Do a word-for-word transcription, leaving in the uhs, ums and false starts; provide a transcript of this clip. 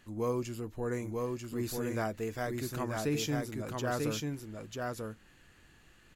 Woj was reporting Woj was recently reporting that they've had good conversations, had good and, conversations the and the Jazz are